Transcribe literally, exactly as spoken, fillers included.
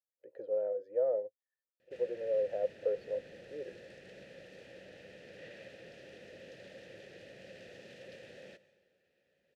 because when I was young, people didn't really have personal computers.